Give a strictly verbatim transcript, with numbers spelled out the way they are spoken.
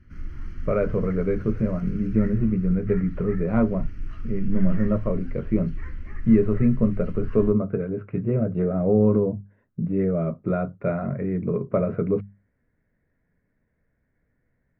Para desarrollar eso se van millones y millones de litros de agua, eh, nomás en la fabricación. Y eso sin contar pues todos los materiales que lleva. Lleva oro, lleva plata, eh, lo, para hacer los